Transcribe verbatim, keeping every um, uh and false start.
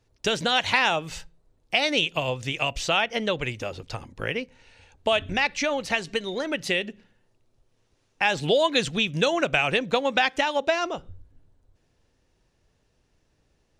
does not have any of the upside, and nobody does of Tom Brady. But Mac Jones has been limited as long as we've known about him going back to Alabama.